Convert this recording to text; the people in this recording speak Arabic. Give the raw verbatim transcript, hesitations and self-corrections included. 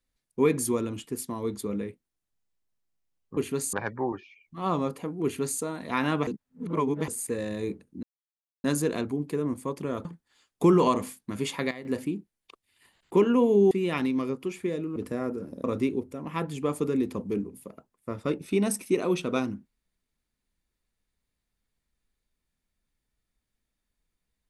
ويجز ولا مش تسمع ويجز ولا ايه؟ ما مش بس. بحبوش. اه ما بتحبوش، بس أنا يعني انا بحب، بس آه، نزل ألبوم كده من فترة يعتبر كله قرف، مفيش حاجة عدلة فيه، كله فيه يعني ما غلطوش فيه، قالوا له بتاع ده رديء وبتاع، ما حدش بقى فضل يطبل له. ف... ففي ناس كتير قوي شبهنا.